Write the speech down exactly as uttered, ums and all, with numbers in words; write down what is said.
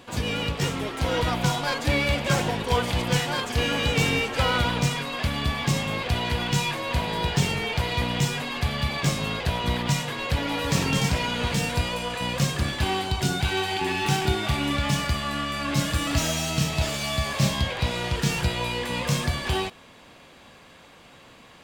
Tiger, contrôle informatique, contrôle systématique.